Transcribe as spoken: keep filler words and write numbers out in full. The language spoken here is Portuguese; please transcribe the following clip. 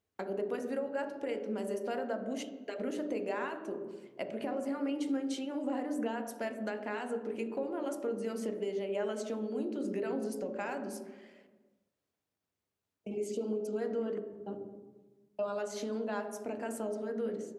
Depois virou o gato preto, mas a história da bruxa, da bruxa ter gato é porque elas realmente mantinham vários gatos perto da casa, porque como elas produziam cerveja e elas tinham muitos grãos estocados, eles tinham muitos roedores. Então elas tinham gatos para caçar os roedores.